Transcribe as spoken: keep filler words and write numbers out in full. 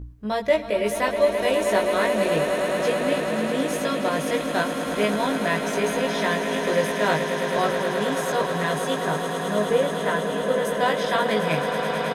Mother Teresa को कई सम्मान मिले, जिनमें उन्नीस सौ बासठ का रेमोन मैग्सेसे शांति पुरस्कार और उन्नीस सौ उनासी का नोबेल शांति पुरस्कार शामिल हैं।